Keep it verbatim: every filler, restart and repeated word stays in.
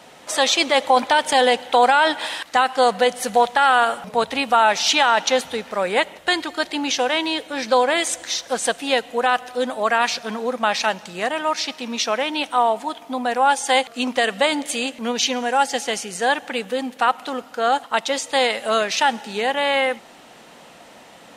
să și decontați electoral dacă veți vota împotriva și a acestui proiect, pentru că timișorenii își doresc să fie curat în oraș în urma șantierelor și timișorenii au avut numeroase intervenții și numeroase sesizări privind faptul că aceste șantiere